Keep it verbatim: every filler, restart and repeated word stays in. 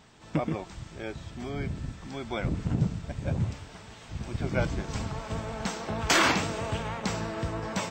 Pablo, es muy, muy bueno. Muchas gracias.